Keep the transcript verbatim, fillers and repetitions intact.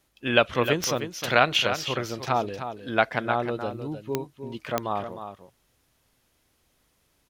La provincon tranĉas horizontale la kanalo Danubo-Nigra Maro.